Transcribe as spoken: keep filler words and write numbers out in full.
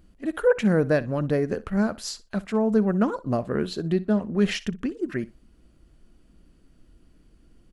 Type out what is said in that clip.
It occurred to her then one day that perhaps, after all, they were not lovers and did not wish to be re-